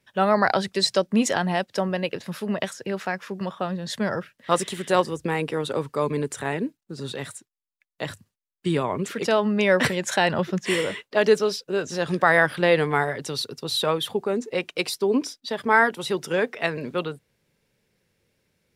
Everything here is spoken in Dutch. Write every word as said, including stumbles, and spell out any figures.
langer. Maar als ik dus dat niet aan heb, dan ben ik, dan voel ik me echt heel vaak voel ik me gewoon zo'n smurf. Had ik je verteld wat mij een keer was overkomen in de trein? Dat was echt, echt beyond. Vertel ik... meer van je treinavonturen. Nou, dit was, dat is echt een paar jaar geleden, maar het was, het was zo schokkend. Ik, ik stond, zeg maar, het was heel druk en ik wilde